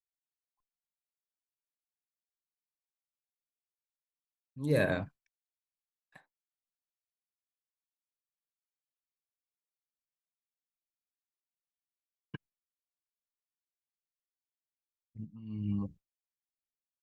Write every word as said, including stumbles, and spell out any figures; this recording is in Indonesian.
Iya, mm,